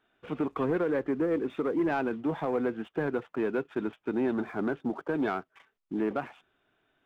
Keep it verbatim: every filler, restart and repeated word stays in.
في القاهرة الاعتداء الإسرائيلي على الدوحة والذي استهدف قيادات فلسطينية من حماس مجتمعة لبحث